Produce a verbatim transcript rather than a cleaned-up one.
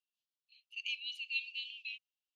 E você tá me dando um beijo.